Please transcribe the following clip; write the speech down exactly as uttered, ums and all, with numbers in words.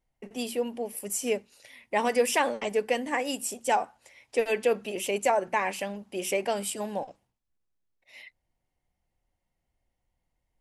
弟兄不服气，然后就上来就跟他一起叫，就就比谁叫的大声，比谁更凶猛。